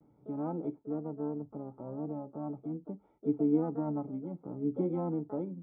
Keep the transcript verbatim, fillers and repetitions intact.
explota a todos los trabajadores, a toda la gente y se lleva todas las riquezas. ¿Y qué queda en el país?